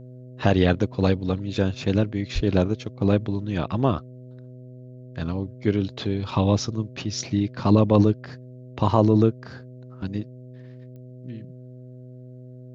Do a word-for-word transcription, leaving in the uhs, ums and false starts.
Her yerde kolay bulamayacağın şeyler büyük şehirlerde çok kolay bulunuyor ama yani o gürültü, havasının pisliği, kalabalık, pahalılık hani